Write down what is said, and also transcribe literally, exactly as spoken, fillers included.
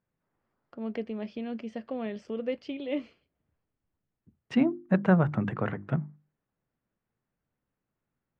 Como que te imagino quizás como en el sur de Chile. Sí, está bastante correcto.